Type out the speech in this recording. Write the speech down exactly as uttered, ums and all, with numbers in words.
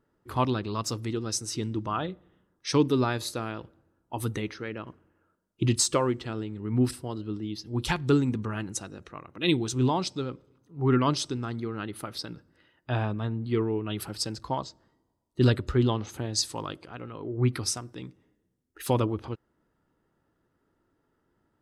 caught like lots of video lessons here in Dubai, showed the lifestyle of a day trader. He did storytelling, removed false beliefs. We kept building the brand inside that product. But anyways, we launched the we launched the nine euro ninety-five cent uh, nine euro ninety-five cents course. Did like a pre-launch phase for like I don't know a week or something. Before that, we published